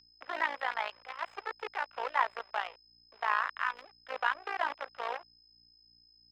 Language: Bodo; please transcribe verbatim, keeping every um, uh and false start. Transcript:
गोनां जानाय गासिबो टिकाखौ लाजोब्बाय। दा आं गोबां बेरामफोरखौ